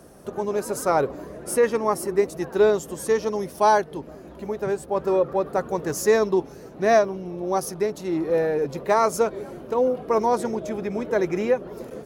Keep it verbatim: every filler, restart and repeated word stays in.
quando necessário, seja num acidente de trânsito, seja num infarto, que muitas vezes pode, pode estar acontecendo, né, num, num acidente é, de casa. Então, para nós é um motivo de muita alegria.